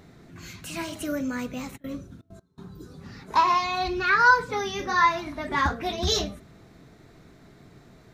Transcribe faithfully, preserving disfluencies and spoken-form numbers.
Did I do in my bathroom? And now I'll show you guys the balcony.